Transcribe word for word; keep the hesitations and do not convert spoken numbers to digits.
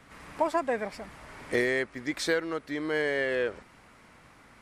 Πώς αντέδρασαν? Ε, επειδή ξέρουν ότι είμαι